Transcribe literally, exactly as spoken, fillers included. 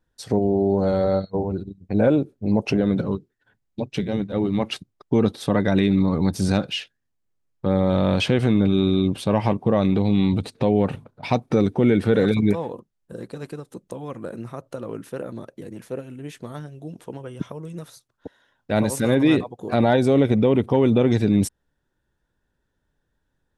مصر و- والهلال، الماتش جامد قوي. ماتش جامد قوي، ماتش كورة تتفرج عليه ما ما تزهقش. فشايف ان ال- بصراحة الكورة عندهم بتتطور، حتى كل الفرق هي اللي بتتطور. هي كده كده بتتطور، لان حتى لو الفرقه ما يعني الفرق اللي مش معاها نجوم فهم بيحاولوا ينافسوا، يعني فغصب السنة عنهم دي هيلعبوا كوره. انا عايز اقول لك الدوري قوي لدرجة ان